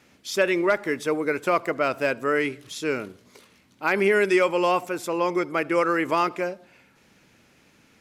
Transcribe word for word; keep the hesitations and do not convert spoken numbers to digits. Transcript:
setting records, so we're going to talk about that very soon. I'm here in the Oval Office along with my daughter Ivanka.